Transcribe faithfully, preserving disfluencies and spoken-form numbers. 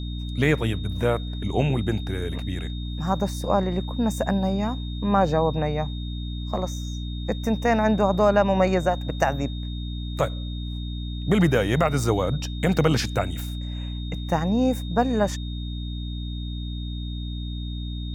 ليه طيب بالذات الأم والبنت الكبيرة؟ هذا السؤال اللي كنا سألنا إياه ما جاوبنا إياه. خلص التنتين عنده هدول مميزات بالتعذيب. طيب بالبداية بعد الزواج إمتى بلش التعنيف؟ التعنيف بلش